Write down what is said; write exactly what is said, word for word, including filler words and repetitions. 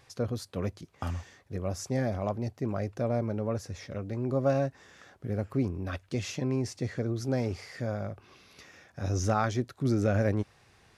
devatenáctého století. Ano. Kdy vlastně hlavně ty majitelé jmenovali se Schildingové, byli takový natěšený z těch různých zážitků ze zahraničí.